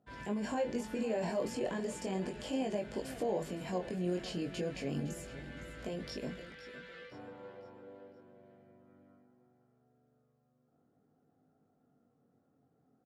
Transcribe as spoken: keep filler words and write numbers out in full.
And we hope this video helps you understand the care they put forth in helping you achieve your dreams. Thank you.